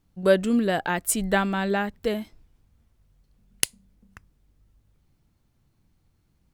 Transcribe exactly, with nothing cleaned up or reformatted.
gbe ɖum le ati dama la te.